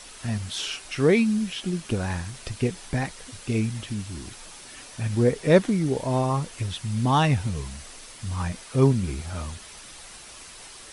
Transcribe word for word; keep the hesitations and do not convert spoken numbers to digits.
I am strangely glad to get back again to you, and wherever you are is my home, my only home.